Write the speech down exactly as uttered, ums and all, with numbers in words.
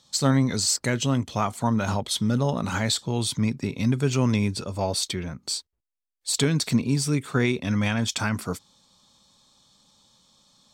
Learning is a scheduling platform that helps middle and high schools meet the individual needs of all students. Students can easily create and manage time for